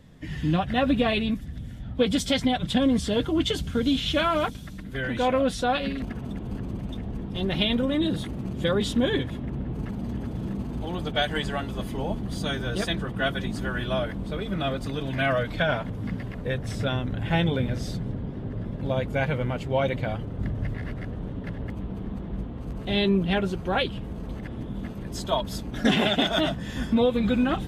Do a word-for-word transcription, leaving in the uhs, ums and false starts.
Not navigating. We're just testing out the turning circle, which is pretty sharp. Very sharp. I've got to say. And the handling is very smooth. All of the batteries are under the floor, so the yep. centre of gravity is very low. So even though it's a little narrow car, its um, handling is like that of a much wider car. And how does it brake? It stops. More than good enough?